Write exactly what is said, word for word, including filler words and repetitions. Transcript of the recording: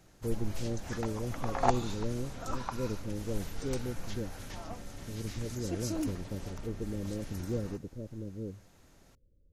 They've been passed today, and that's not going to the last. That's the other thing, going still miss to death. It would have helped me a lot better if I could have opened my mouth and yelled at the top of my voice.